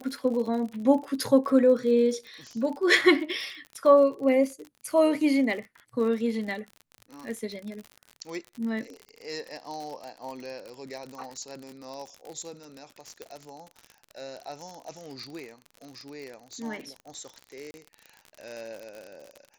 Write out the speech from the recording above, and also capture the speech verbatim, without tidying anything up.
trop grand, beaucoup trop coloré, beaucoup trop ouais, c'est trop original, trop original. Hein. Ouais, c'est génial. Oui, Ouais. et, et en, en le regardant, on se remémore, on se remémore parce qu'avant, euh, avant, avant on jouait, hein. On jouait Ouais. ensemble, on sortait, euh,